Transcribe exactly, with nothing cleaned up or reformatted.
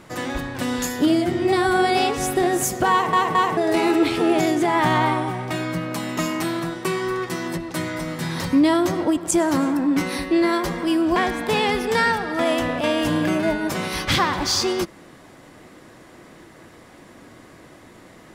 You notice the sparkle in his eye. No, we don't. No, we was. There's no way. How she.